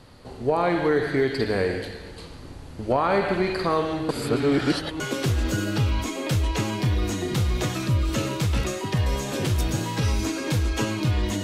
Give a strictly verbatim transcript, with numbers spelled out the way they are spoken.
why we're here today. Why do we come?